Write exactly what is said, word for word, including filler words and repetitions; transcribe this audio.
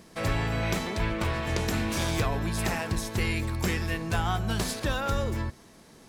He always had a steak grilling on the stove.